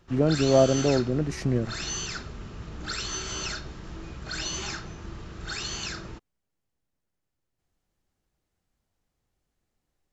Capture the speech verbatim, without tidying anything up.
milyon civarında olduğunu düşünüyorum.